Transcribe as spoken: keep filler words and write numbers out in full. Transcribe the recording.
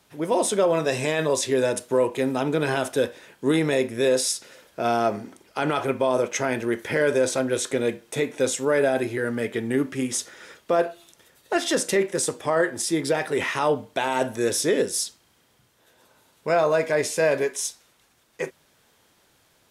We've also got one of the handles here that's broken. I'm going to have to remake this. Um, I'm not going to bother trying to repair this. I'm just going to take this right out of here and make a new piece. But let's just take this apart and see exactly how bad this is. Well, like I said, it's it,